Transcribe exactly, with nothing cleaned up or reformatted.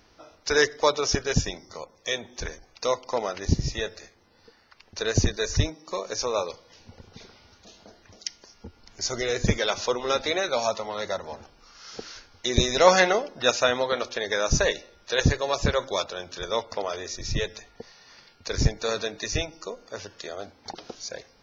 tres cuatro siete cinco entre dos coma diecisiete trescientos setenta y cinco, eso da dos. Eso quiere decir que la fórmula tiene dos átomos de carbono. Y de hidrógeno ya sabemos que nos tiene que dar seis. trece coma cero cuatro entre dos coma diecisiete trescientos setenta y cinco, efectivamente, seis.